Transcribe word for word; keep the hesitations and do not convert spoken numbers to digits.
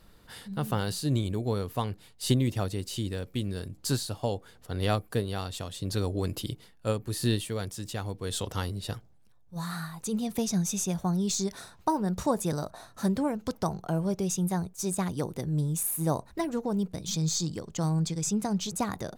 嗯、那反而是你如果有放心率调节器的病人，这时候反而要更要小心这个问题，而不是血管支架会不会受它影响。哇，今天非常谢谢黄医师帮我们破解了很多人不懂而会对心脏支架有的迷思哦。那如果你本身是有装这个心脏支架的，